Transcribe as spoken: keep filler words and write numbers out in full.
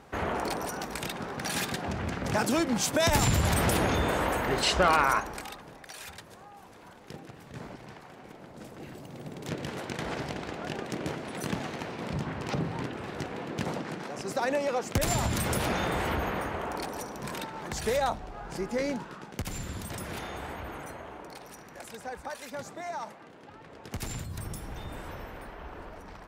Da drüben, Speer! Nicht da! Das ist einer ihrer Speer! Ein Speer! Seht ihr ihn? Das ist ein feindlicher Speer!